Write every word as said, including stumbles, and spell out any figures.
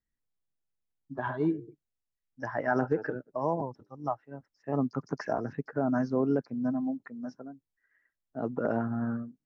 ده حقيقي. ده حقيقي على فكرة، اه تطلع فيها فعلا طاقتك. على فكرة أنا عايز أقول لك إن أنا ممكن مثلا أبقى